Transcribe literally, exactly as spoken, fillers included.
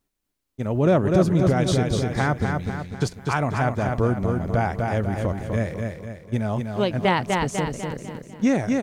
You know, whatever. whatever. It doesn't mean bad shit doesn't happen. happen. Just, just I don't have that burden on my back every fucking day. You know, like that specifically. Yeah, yeah.